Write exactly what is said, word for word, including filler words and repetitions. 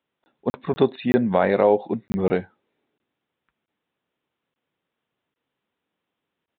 und produzieren Weihrauch und Myrrhe.